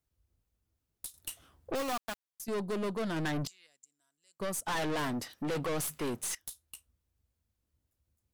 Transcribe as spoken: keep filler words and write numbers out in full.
Ụlọ kachasị ogologo na Nigeria dị na Lagos Island, Lagos State.